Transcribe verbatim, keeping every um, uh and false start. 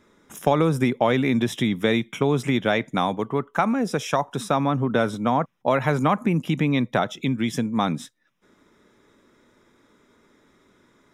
follows the oil industry very closely right now, but would come as a shock to someone who does not or has not been keeping in touch in recent months.